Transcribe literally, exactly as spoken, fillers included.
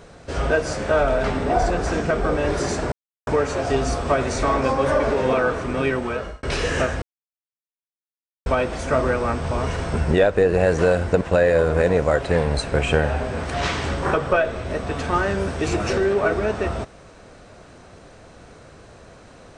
That's uh, Incense and Peppermints, of course, is probably the song that most people are familiar with. Uh, by the Strawberry Alarm Clock. Yep, it has the, the play of any of our tunes, for sure. Uh, but at the time, is it true? I read that